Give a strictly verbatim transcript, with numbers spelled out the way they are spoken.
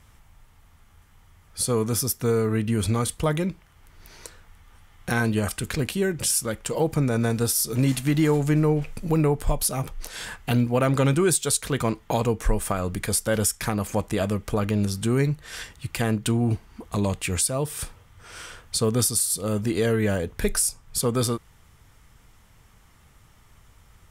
So this is the reduce noise plugin, and you have to click here, select to open, and then this neat video window window pops up. And what I'm gonna do is just click on auto profile, because that is kind of what the other plugin is doing. You can't do a lot yourself. So this is uh, the area it picks. So this is